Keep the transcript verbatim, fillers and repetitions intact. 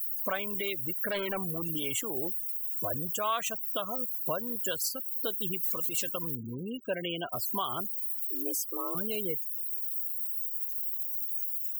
Prime day विक्रयणं मूल्येषु पञ्चाशत्तः पञ्चसप्ततिः प्रतिशतं न्यूनीकरणेन अस्मान् विस्माययति।